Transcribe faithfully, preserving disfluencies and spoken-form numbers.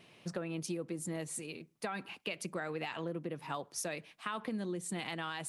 going into your business don't get to grow without a little bit of help. So how can the listener and I